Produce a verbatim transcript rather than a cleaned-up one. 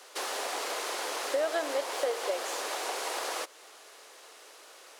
Höre mit Feld sechs.